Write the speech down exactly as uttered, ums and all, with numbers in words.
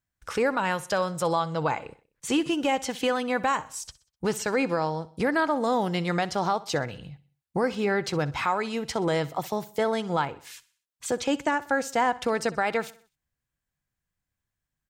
Clear milestones along the way so you can get to feeling your best. With Cerebral, you're not alone in your mental health journey. We're here to empower you to live a fulfilling life. So take that first step towards a brighter